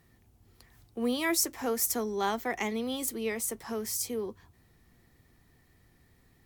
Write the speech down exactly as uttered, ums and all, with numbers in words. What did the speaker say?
We are supposed to love our enemies. We are supposed to